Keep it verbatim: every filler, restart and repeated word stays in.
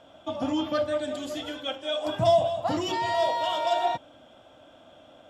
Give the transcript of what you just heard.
दरूद पढ़ते कंजूसी क्यों करते हो? उठो दरूद पढ़ो।